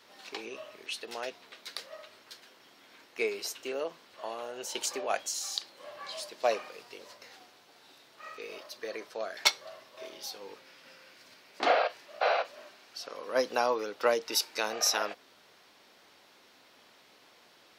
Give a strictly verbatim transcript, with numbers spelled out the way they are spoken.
Okay, here's the mic. Okay, still on sixty watts, sixty-five I think. Okay, it's very far. Okay, so so right now we'll try to scan some